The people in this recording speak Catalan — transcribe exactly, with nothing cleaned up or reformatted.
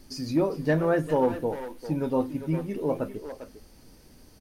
decisió ja no és de l'autor, sinó del qui tingui la patent.